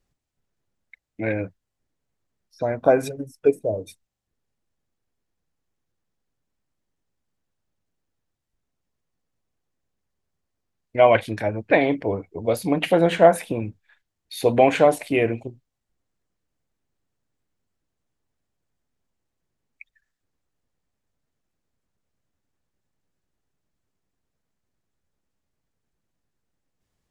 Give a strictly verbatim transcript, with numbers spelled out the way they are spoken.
É, só em ocasiões especiais. Não, aqui em casa tem, pô. Eu gosto muito de fazer um churrasquinho. Sou bom churrasqueiro.